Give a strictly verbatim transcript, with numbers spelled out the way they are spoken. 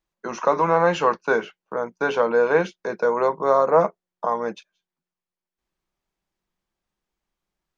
Euskalduna naiz sortzez, frantsesa legez eta europarra ametsez.